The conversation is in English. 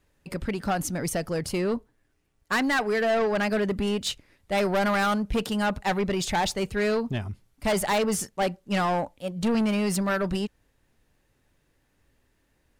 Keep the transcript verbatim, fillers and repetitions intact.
like a pretty consummate recycler too. I'm that weirdo when I go to the beach that I run around picking up everybody's trash they threw. Yeah. Because I was like, you know, doing the news in Myrtle Beach.